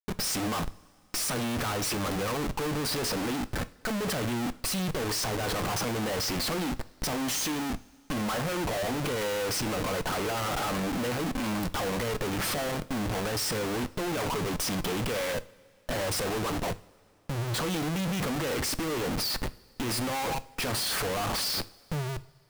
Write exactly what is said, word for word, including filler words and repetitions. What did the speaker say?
市民，世界是問樣 global citizen， 你根本就係要知道世界上發生啲咩事，所以就算唔係香港嘅市民過嚟睇啦，嗯，你喺唔同嘅地方、唔同嘅社會都有佢哋自己嘅誒、呃、社會運動，所以呢啲咁嘅 experience is not just for us。